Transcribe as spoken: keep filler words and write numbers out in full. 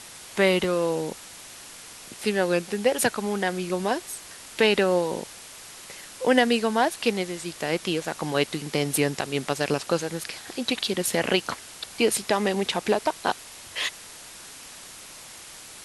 pero si me hago entender, o sea, como un amigo más, pero un amigo más que necesita de ti, o sea, como de tu intención también para hacer las cosas. No es que, ay, yo quiero ser rico. Diosito, dame mucha plata. Ah,